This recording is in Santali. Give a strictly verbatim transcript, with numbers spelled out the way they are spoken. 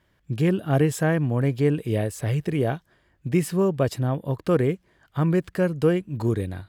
ᱜᱮᱞᱟᱨᱮᱥᱟᱭ ᱢᱚᱲᱮᱜᱮᱞ ᱮᱭᱟᱭ ᱥᱟᱹᱦᱤᱛ ᱨᱮᱭᱟᱜ ᱫᱤᱥᱣᱟᱹ ᱵᱟᱪᱷᱱᱟᱣ ᱚᱠᱛᱚ ᱨᱮ ᱟᱢᱵᱮᱫᱽᱠᱚᱨ ᱫᱚᱭ ᱜᱩᱨ ᱮᱱᱟ ᱾